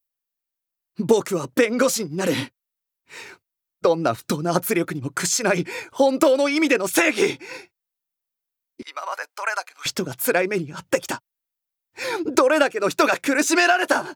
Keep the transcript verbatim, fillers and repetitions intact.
僕は弁護士になる。どんな不当な圧力にも屈しない本当の意味での正義。今までどれだけの人が辛い目に遭ってきた。どれだけの人が苦しめられた。